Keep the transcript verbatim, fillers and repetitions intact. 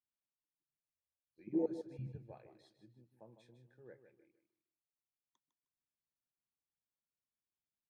The U S B device didn't function correctly.